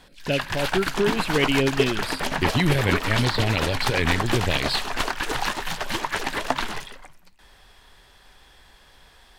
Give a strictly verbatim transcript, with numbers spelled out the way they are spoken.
Doug Parker, Cruise Radio News. If you have an Amazon Alexa-enabled device,